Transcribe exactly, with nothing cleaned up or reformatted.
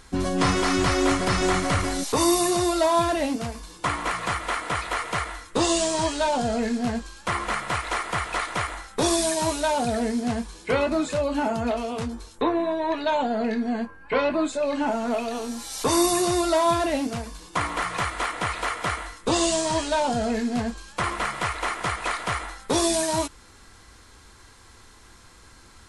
Ooh, Lordy, ooh, Lord, ooh, Lord, trouble so hard. Ooh, Lord, trouble so hard. Ooh, Lordy, ooh, Lord.